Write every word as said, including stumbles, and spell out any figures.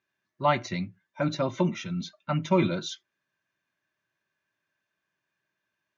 Lighting, hotel functions and toilets.